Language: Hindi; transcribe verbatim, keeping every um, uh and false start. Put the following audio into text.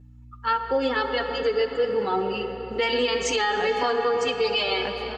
आपको यहाँ पे अपनी जगह पे घुमाऊंगी, दिल्ली एन सी आर में कौन कौन सी जगह है।